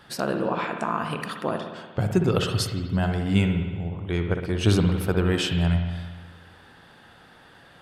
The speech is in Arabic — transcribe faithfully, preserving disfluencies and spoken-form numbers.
صار الواحد ع هيك أخبار. بعتقد الأشخاص المعنيين واللي بركي جزء من الفيدريشن يعني